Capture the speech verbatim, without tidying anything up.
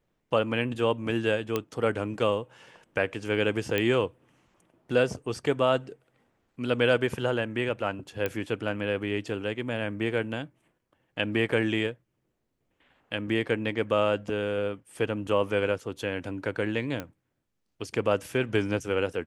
Permanent job मिल जाए जो थोड़ा ढंग का हो, पैकेज वगैरह भी सही हो। प्लस उसके बाद मतलब मेरा अभी फ़िलहाल एमबीए का प्लान है, फ्यूचर प्लान मेरा अभी यही चल रहा है कि मेरा एमबीए करना है। एमबीए कर लिए, एमबीए करने के बाद अ, फिर हम जॉब वगैरह सोचे हैं ढंग का कर लेंगे। उसके बाद फिर बिजनेस वगैरह